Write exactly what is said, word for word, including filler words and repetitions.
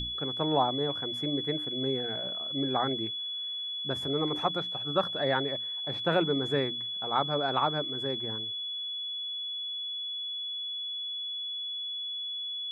ممكن اطلع مية وخمسين ميتين في المية من اللي عندي، بس ان انا ما اتحطش تحت ضغط، يعني اشتغل بمزاج، العبها بقى العبها بمزاج يعني.